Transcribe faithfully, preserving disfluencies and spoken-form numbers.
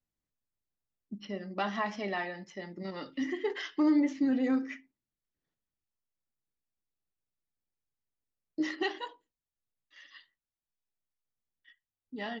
İçerim. Ben her şeylerden içerim. Bunun, bunun bir sınırı yok. Yani